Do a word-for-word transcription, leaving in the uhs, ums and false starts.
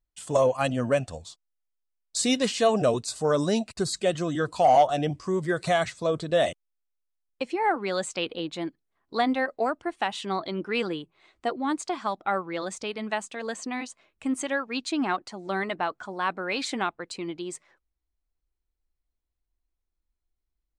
flow on your rentals. See the show notes for a link to schedule your call and improve your cash flow today. If you're a real estate agent, lender, or professional in Greeley that wants to help our real estate investor listeners, consider reaching out to learn about collaboration opportunities